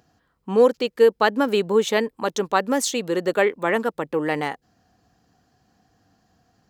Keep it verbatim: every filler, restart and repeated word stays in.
மூர்த்திக்கு பத்ம விபூஷண் மற்றும் பத்மஸ்ரீ விருதுகள் வழங்கப்பட்டுள்ளன.